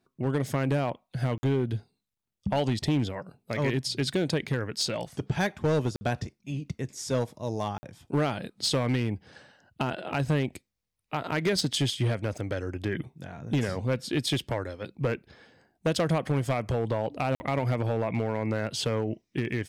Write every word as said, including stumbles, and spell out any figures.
we're going to find out how good all these teams are. Like oh, it's it's going to take care of itself. The Pac twelve is about to eat itself alive. Right. So I mean, I, I think I, I guess it's just you have nothing better to do. Nah, you know, that's it's just part of it. But that's our top twenty-five poll, Dalt. I don't I don't have a whole lot more on that. So if